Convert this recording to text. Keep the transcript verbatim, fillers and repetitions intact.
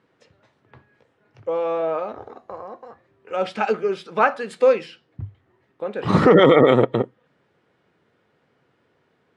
Uh, está, warte, stój. Quantas?